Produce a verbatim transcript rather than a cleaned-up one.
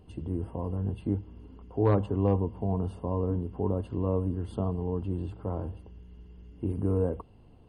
that you do, Father, and that you pour out your love upon us, Father, and you poured out your love of your Son, the Lord Jesus Christ. He's good at